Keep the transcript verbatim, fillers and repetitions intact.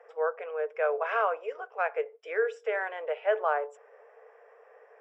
working with go, wow, you look like a deer staring into headlights.